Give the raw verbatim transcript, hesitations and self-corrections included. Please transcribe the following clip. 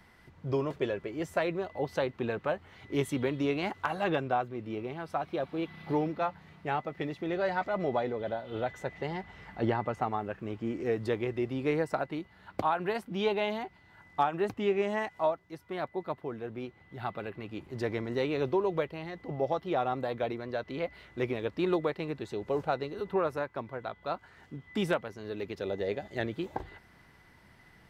दोनों पिलर पे, इस साइड में आउट साइड पिलर पर एसी वेंट दिए गए हैं, अलग अंदाज में दिए गए हैं। और साथ ही आपको एक क्रोम का यहाँ पर फिनिश मिलेगा। यहाँ पर आप मोबाइल वगैरह रख सकते हैं, यहाँ पर सामान रखने की जगह दे दी गई है। साथ ही आर्मरेस्ट दिए गए हैं, आर्मरेस्ट दिए गए हैं और इसमें आपको कप होल्डर भी यहाँ पर रखने की जगह मिल जाएगी। अगर दो लोग बैठे हैं तो बहुत ही आरामदायक गाड़ी बन जाती है, लेकिन अगर तीन लोग बैठेंगे तो इसे ऊपर उठा देंगे तो थोड़ा सा कंफर्ट आपका तीसरा पैसेंजर लेके चला जाएगा, यानी कि